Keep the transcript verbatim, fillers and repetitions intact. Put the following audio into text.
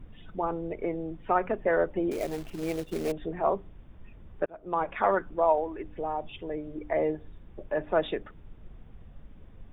one in psychotherapy and in community mental health. But my current role is largely as associate